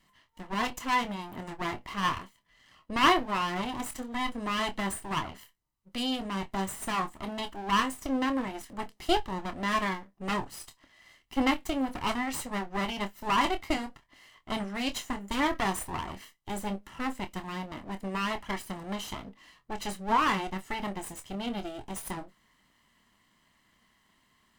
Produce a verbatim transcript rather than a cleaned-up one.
the right timing, and the right path. My why is to live my best life, be my best self, and make lasting memories with people that matter most. Connecting with others who are ready to fly the coop and reach for their best life is in perfect alignment with my personal mission, which is why the Freedom Business community is so